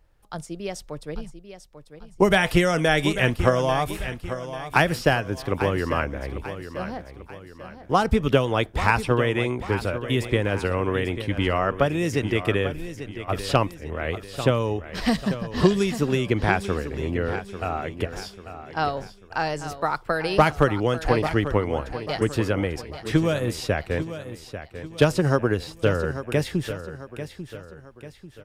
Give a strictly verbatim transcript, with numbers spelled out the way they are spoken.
On C B S Sports Radio. On C B S Sports Radio. We're back here on Maggie and Perloff. And Perloff. I have a stat that's going to blow your mind, Maggie. Blow your mind. Blow your mind. A lot of people don't like passer rating. There's a E S P N has their own rating, Q B R, but it is indicative of something, right? So, who leads the league in passer rating? In your uh, guess? Oh, uh, is this Brock Purdy? Brock Purdy, one twenty-three point one, which is amazing. Tua is second. Justin Herbert is third. Guess who's third? Guess who's third? Guess who's third?